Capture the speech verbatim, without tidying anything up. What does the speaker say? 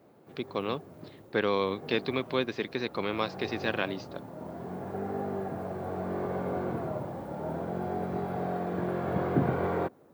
Típico, ¿no? Pero, ¿qué tú me puedes decir que se come más que sí sea realista?